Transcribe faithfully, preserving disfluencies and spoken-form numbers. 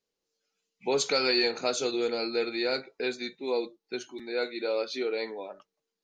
Bozka gehien jaso duen alderdiak ez ditu hauteskundeak irabazi oraingoan.